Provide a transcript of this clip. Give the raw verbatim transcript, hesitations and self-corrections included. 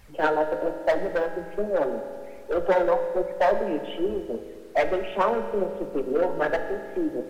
que é a nossa principal mudança esse ano. Então, o nosso principal objetivo é deixar o ensino superior mais acessível,